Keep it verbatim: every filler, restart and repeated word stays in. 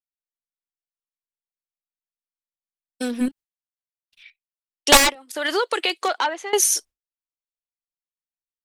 Ujú. Claro, sobre todo porque hay co a veces